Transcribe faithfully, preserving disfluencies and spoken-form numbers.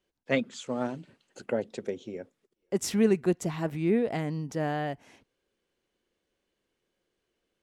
Thanks, Ryan. It's great to be here. It's really good to have you, and uh,